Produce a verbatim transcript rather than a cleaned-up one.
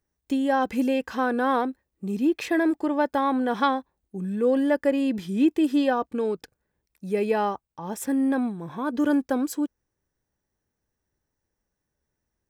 वित्तीयाभिलेखानां निरीक्षणं कुर्वतां नः उल्लोलकरी भीतिः आप्नोत्, यया आसन्नं महादुरन्तं सूचयति।